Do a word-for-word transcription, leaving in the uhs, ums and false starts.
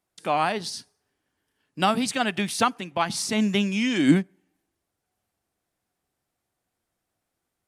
guys. No, he's going to do something by sending you